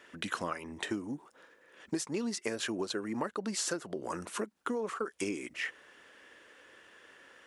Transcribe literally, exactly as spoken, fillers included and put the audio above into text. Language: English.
Decline two. Miss Neely's answer was a remarkably sensible one for a girl of her age.